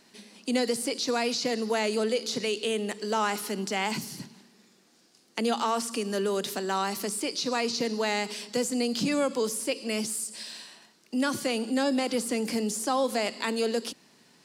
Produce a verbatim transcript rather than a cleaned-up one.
You know, the situation where you're literally in life and death and you're asking the Lord for life, a situation where there's an incurable sickness, nothing, no medicine can solve it, and you're looking